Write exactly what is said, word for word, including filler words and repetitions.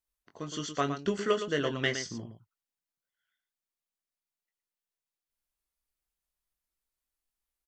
con sus pantuflos de lo mesmo.